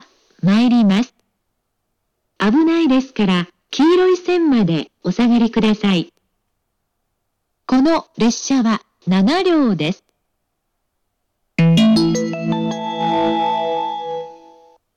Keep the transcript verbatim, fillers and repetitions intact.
参ります。危ないですから、黄色い線までお下がりください。この列車はななりょうです。